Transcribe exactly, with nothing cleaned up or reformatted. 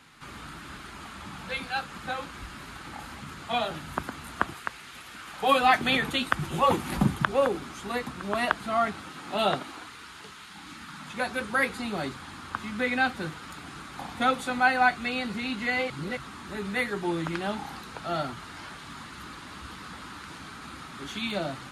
Clean up the coat. Uh, boy like me or teeth. Whoa, whoa, slick and wet, sorry. Uh, she got good brakes anyways. She's big enough to coach somebody like me and T J, Nick, the bigger boys, you know. Uh, but she, uh,